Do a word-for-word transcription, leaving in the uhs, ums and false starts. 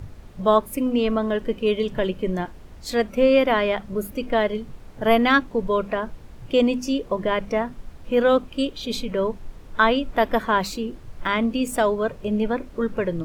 Boxing നിയമങ്ങൾക്ക് കീഴിൽ കളിക്കുന്ന ശ്രദ്ധേയരായ ഗുസ്തിക്കാരിൽ Rena Kubota, Kenichi Ogata, Hiroki Shishido, I Takahashi, Andy Souwer എന്നിവർ ഉൾപ്പെടുന്നു.